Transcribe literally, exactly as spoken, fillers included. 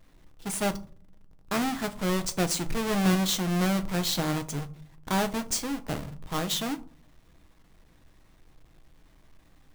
He said, I have heard that superior men show no partiality. Are they too partial?